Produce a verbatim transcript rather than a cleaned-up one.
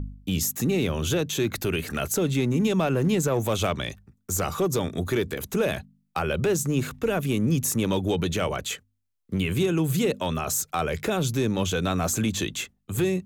Istnieją rzeczy, których na co dzień niemal nie zauważamy. Zachodzą ukryte w tle, ale bez nich prawie nic nie mogłoby działać. Niewielu wie o nas, ale każdy może na nas liczyć. Wy